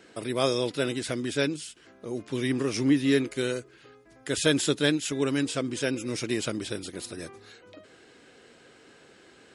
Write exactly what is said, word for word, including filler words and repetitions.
L'arribada del tren aquí a Sant Vicenç ho podríem resumir dient que, que sense tren segurament Sant Vicenç no seria Sant Vicenç de Castellet.